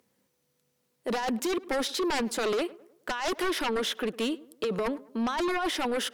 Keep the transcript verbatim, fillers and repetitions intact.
রাজ্যের পশ্চিমাঞ্চলে কায়থা সংস্কৃতি এবং মালওয়া সংস্কৃতি